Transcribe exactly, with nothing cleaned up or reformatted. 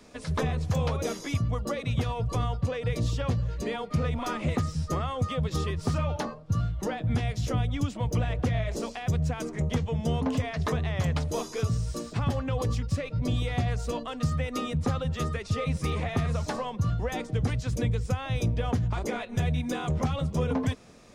Fast forward, got beef with radio if I don't play they show. They don't play my hits, well, I don't give a shit. So, Rap Max try and use my black ass so advertisers can give them more cash for ads. Fuckers, I don't know what you take me as or understand the intelligence that Jay-Z has. I'm from rags, the richest niggas, I ain't dumb. I got ninety-nine problems, but a bitch